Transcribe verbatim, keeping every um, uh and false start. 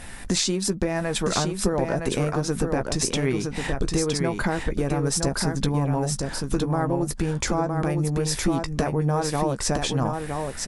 The sheaves of banners were unfurled at the angles of the baptistery, but there was no carpet yet on the steps of the Duomo, for the marble was being trodden by numerous feet that were not at all exceptional.